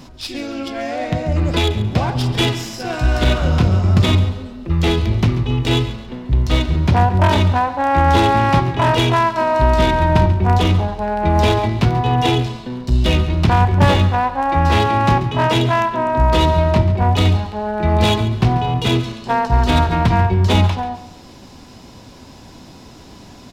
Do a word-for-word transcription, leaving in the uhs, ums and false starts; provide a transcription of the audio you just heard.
Children, watch this sun.